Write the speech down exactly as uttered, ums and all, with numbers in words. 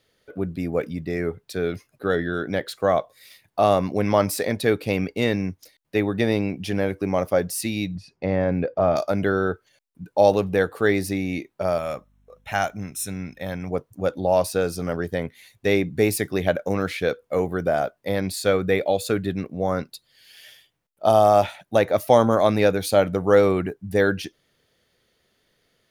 would be what you do to grow your next crop. Um, when Monsanto came in, they were giving genetically modified seeds, and uh, under all of their crazy uh, patents and, and what, what law says and everything, they basically had ownership over that. And so they also didn't want uh, like a farmer on the other side of the road, their